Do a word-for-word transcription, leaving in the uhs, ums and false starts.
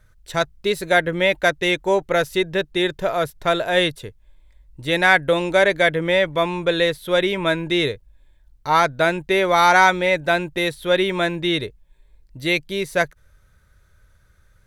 छत्तीसगढ़मे कतेको प्रसिद्ध तीर्थस्थल अछि, जेना डोंगरगढ़मे बम्बलेश्वरी मन्दिर आ दन्तेवाड़ामे दन्तेश्वरी मन्दिर, जे कि शक्तिपीठ मानल जाइत अछि।